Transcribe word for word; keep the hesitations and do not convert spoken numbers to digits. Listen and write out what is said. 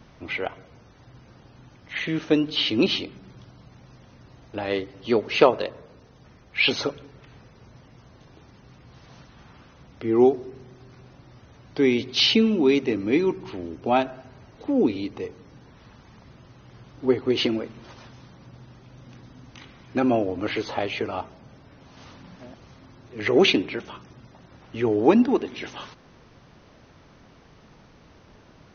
同时啊，区分情形，来有效的施策。比如对轻微的没有主观故意的违规行为，那么我们是采取了柔性执法，有温度的执法。